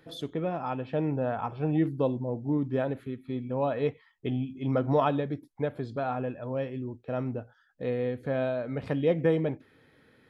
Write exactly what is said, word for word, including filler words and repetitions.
نفسه كده علشان علشان يفضل موجود يعني في في اللي هو ايه ال- المجموعه اللي هي بتتنافس بقى على الاوائل والكلام ده. إيه، فمخلياك دايما